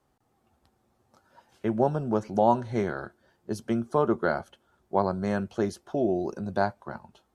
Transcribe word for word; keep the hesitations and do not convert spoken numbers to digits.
A woman with long hair is being photographed while a man plays pool in the background.